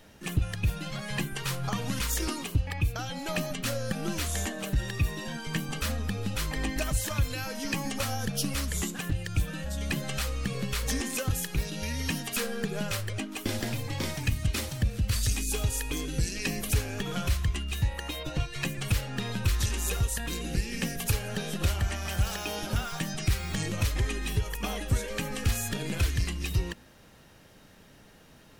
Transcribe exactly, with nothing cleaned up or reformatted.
I'm with you, I know they lose. That's why now you are choose. Jesus believed in her. Jesus believed in her. Jesus believed in her. You are worthy of my praise, and now you go.